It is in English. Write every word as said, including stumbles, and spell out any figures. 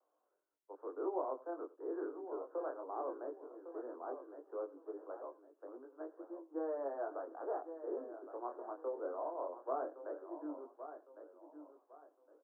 Well, for a little while, I was kind of bitter because I felt like a lot of Mexicans didn't like me, so I became like a famous Mexican. Yeah, yeah, yeah. Like, I got things to come out to my shoulder at all. Right. Mexican dudes was right. Mexican dudes was right.